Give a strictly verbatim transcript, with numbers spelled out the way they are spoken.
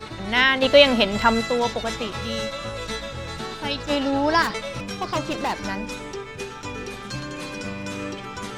หน้านี่ก็ยังเห็นทำตัวปกติดีใครจะรู้ล่ะว่าเขาคิดแบบนั้น